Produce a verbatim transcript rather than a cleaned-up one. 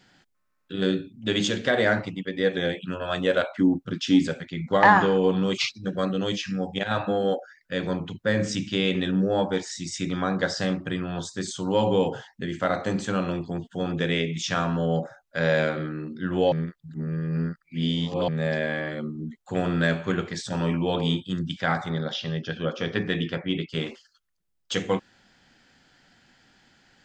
eh, devi cercare anche di vederle in una maniera più precisa, perché Ah, quando noi ci, quando noi ci muoviamo, eh, quando tu pensi che nel muoversi si rimanga sempre in uno stesso luogo, devi fare attenzione a non confondere, diciamo, ehm, luoghi, mm, i- con, ehm, con quello che sono i luoghi indicati nella sceneggiatura, cioè te devi capire che c'è qualcosa